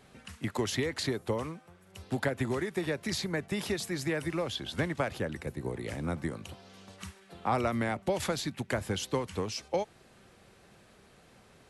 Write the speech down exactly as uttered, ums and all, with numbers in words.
είκοσι έξι ετών, που κατηγορείται γιατί συμμετείχε στις διαδηλώσεις. Δεν υπάρχει άλλη κατηγορία εναντίον του. Αλλά με απόφαση του καθεστώτος...